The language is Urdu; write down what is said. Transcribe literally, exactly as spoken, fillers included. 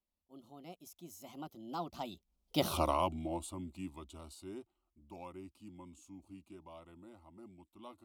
انہوں نے اس کی زحمت نہ اٹھائی کہ خراب موسم کی وجہ سے دورے کی منسوخی کے بارے میں ہمیں مطلع